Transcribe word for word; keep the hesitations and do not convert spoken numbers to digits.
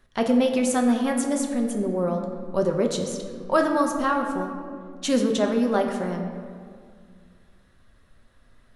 I can make your son the handsomest prince in the world, or the richest, or the most powerful. Choose whichever you like for him.